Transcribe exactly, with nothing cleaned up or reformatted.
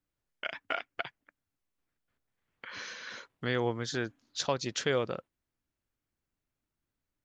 没有，我们是超级 chill 的。